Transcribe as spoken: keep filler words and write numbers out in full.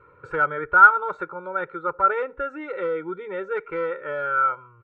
se la meritavano, secondo me, chiusa parentesi, e l'Udinese che eh,